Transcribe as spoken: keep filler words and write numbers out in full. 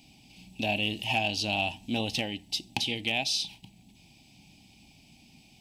that it has uh, military t tear gas.